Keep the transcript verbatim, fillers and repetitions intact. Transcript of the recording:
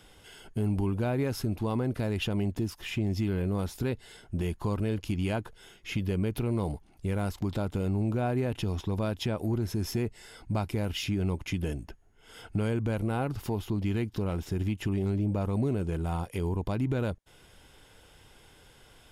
În Bulgaria sunt oameni care își amintesc și în zilele noastre de Cornel Chiriac și de Metronom. Era ascultată în Ungaria, Cehoslovacia, U R S S, ba chiar și în Occident. Noel Bernard, fostul director al serviciului în limba română de la Europa Liberă,